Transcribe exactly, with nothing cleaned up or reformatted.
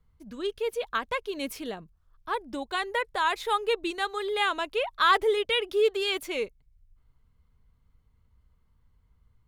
দুই কেজি আটা কিনেছিলাম আর দোকানদার তার সঙ্গে বিনামূল্যে আমাকে আধ লিটার ঘি দিয়েছে।